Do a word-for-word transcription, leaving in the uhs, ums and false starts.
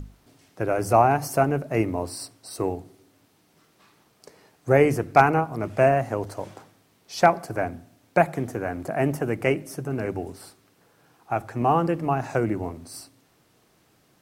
that Isaiah son of Amos saw. Raise a banner on a bare hilltop. Shout to them, beckon to them to enter the gates of the nobles. I have commanded my holy ones.